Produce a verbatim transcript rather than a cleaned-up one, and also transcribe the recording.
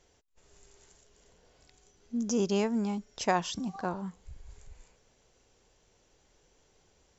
деревня чашниково